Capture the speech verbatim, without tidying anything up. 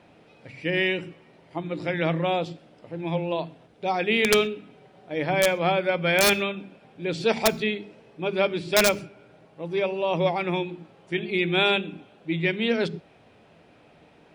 الشيخ محمد خليل هراس رحمه الله. تعليل أي هذا بيان لصحة مذهب السلف رضي الله عنهم في الإيمان بجميع